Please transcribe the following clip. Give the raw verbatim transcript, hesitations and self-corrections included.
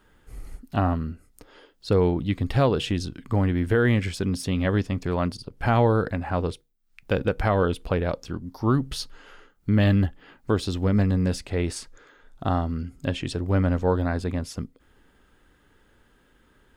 Um, so you can tell that she's going to be very interested in seeing everything through lenses of power and how those that, that power is played out through groups, men versus women in this case. Um, as she said, women have organized against them.